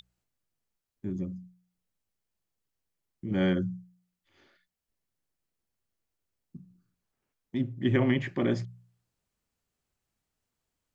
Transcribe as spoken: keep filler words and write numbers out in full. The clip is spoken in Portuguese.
Exato. É, e, e realmente parece.